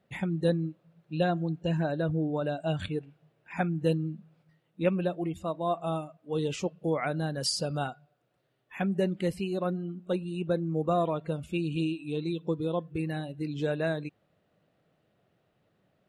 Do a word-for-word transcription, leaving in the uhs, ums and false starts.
حمدا لا منتهى له ولا آخر، حمدا يملأ الفضاء ويشق عنان السماء، حمدا كثيرا طيبا مباركا فيه يليق بربنا ذي الجلال